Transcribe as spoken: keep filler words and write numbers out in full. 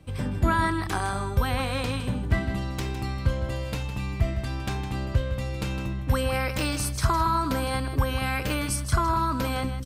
run away. Where is Tall Man? Where is Tall Man?